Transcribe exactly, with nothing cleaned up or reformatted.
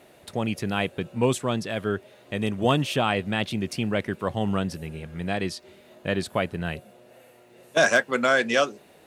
twenty tonight, but most runs ever, and then one shy of matching the team record for home runs in the game. I mean, that is that is quite the night. Yeah, heck of a night. And the other